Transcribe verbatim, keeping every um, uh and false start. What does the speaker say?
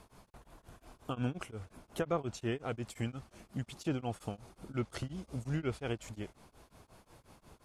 Un oncle, cabaretier à Béthune, eut pitié de l'enfant, le prit, voulut le faire étudier.